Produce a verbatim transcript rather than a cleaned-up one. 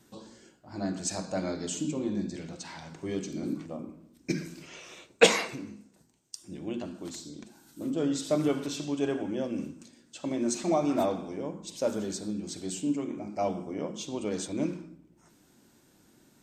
하나님 뜻에 합당하게 순종했는지를 더 잘 보여주는 그런 내용을 담고 있습니다. 먼저 이십삼 절부터 십오 절에 보면 처음에는 상황이 나오고요. 십사 절에서는 요셉의 순종이 나오고요. 십오 절에서는